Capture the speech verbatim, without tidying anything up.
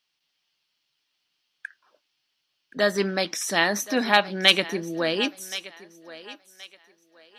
Does it make sense to have negative weights?